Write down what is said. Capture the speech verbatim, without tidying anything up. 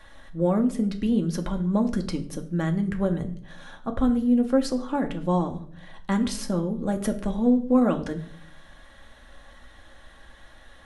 warms and beams upon multitudes of men and women, upon the universal heart of all, and so lights up the whole world and